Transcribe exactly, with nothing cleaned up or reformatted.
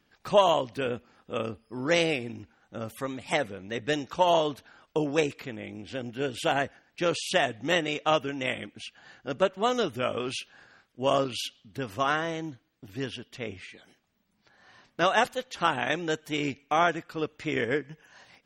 called uh, uh, rain uh, from heaven. They've been called awakenings. And as I just said, many other names. Uh, but one of those was divine visitation. Now, at the time that the article appeared,